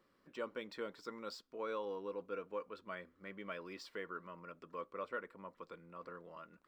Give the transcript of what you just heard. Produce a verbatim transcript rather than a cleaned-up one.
jumping to it because I'm going to spoil a little bit of what was my maybe my least favorite moment of the book, but I'll try to come up with another one.